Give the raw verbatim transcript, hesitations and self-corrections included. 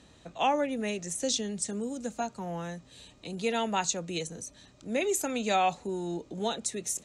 I've already made decisions to move the fuck on and get on about your business. Maybe some of y'all who want to expand